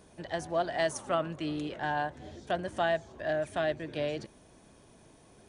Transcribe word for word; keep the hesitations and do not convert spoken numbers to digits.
as well as from the uh, from the fire uh, fire brigade.